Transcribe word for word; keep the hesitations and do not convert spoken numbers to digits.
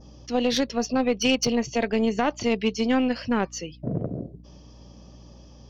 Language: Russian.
лежит в основе деятельности Организации Объединенных Наций.